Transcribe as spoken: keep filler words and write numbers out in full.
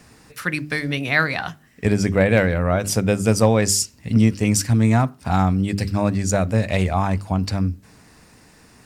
pretty booming area. It is a great area, right? So there's there's always new things coming up, um, new technologies out there, A I, quantum.